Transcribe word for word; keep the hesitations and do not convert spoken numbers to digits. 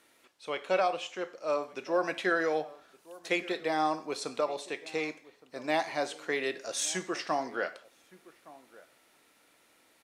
So I cut out a strip of the drawer material, taped it down with some double stick tape, and that has created a super strong grip.